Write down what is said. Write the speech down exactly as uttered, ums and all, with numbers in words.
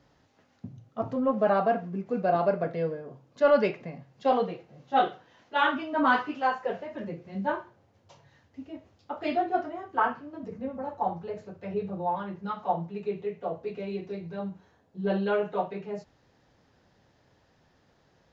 अब तुम लोग बराबर बिल्कुल बराबर बटे हुए हो। चलो देखते हैं चलो देखते हैं चलो प्लांट किंगडम आज की क्लास करते हैं, फिर देखते हैं ना, ठीक है। अब कई बार क्या होता है ना, प्लांट किंगडम दिखने में बड़ा कॉम्प्लेक्स लगता है, हे भगवान इतना कॉम्प्लिकेटेड टॉपिक है, ये तो एकदम लल्लड़ टॉपिक है।